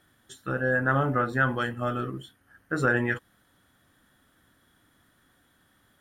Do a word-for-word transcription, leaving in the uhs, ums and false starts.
داره نه من راضیم با این حال و روز. بذارین یه